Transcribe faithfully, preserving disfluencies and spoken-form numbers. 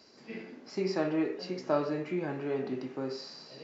six hundred six thousand three hundred and twenty First